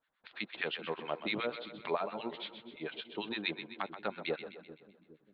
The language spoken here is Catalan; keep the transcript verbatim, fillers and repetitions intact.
fitxes normatives, plànols i estudi d'impacte ambiental.